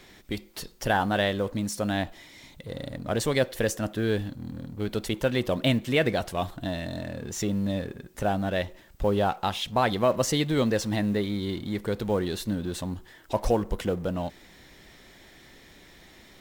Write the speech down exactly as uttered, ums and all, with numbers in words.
bytt tränare eller åtminstone eh, ja, det såg jag förresten att du var ute och twittrade lite om entledigat va? Eh, sin eh, tränare Poya Asbaghi. Va, vad säger du om det som hände i I F K Göteborg just nu, du som har koll på klubben? Och